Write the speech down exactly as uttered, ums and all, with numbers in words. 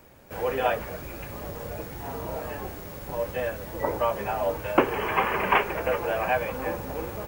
What do you like? All ten. Probably not all ten. Because I don't have any ten.